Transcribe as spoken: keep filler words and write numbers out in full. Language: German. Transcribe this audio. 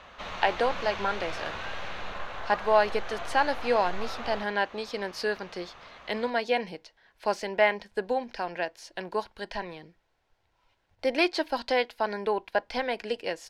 I don't like Mondays. Hat war jette zwölf jaar negenhonderdnegenenzeventig een nummer één hit voor zijn band The Boomtown Rats in Groot-Britannien. Dit liedje vertelt van een dood wat temmig lik is